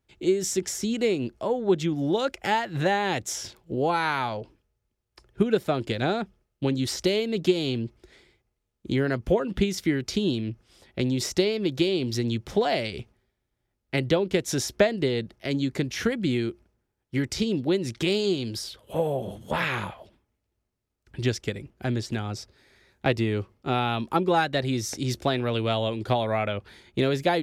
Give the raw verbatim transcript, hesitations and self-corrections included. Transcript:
is succeeding. Oh, would you look at that? Wow. Who'da thunk it, huh? When you stay in the game, you're an important piece for your team, and you stay in the games and you play and don't get suspended and you contribute, your team wins games. Oh, wow. Just kidding. I miss Nas. I do. Um, I'm glad that he's he's playing really well out in Colorado. You know, he's a guy